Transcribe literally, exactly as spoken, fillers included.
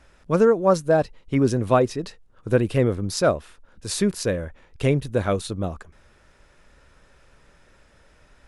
Whether it was that he was invited, or that he came of himself, the soothsayer came to the house of Malcolm.